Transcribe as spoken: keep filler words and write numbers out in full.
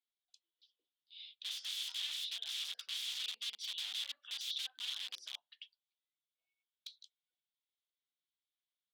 Das Gasheiz wird also quasi in den Zylinder gepresst statt mal angesaugt.